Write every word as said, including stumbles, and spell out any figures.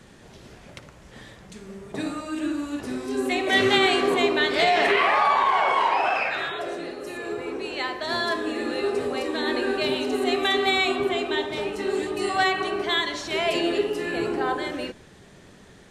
Say my name, say my name. Baby, I love you. You ain't running games. Say my name, say my name. You acting kinda shady. Ain't calling me.